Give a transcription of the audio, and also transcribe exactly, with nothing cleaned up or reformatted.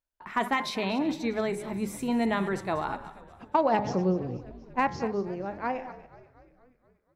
Has that changed? Do you really, have you seen the numbers go up? Oh, absolutely. Absolutely. Like I,